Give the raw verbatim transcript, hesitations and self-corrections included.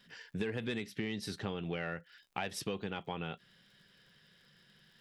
there have been experiences, Cohen, where I've spoken up on a